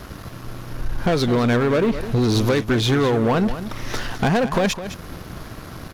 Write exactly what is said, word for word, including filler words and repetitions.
How's it going, everybody? This is Viper zero one. I had a question